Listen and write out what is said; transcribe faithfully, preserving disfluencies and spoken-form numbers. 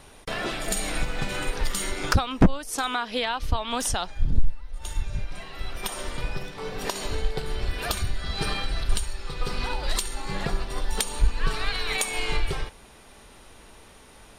Campo San Maria Formosa.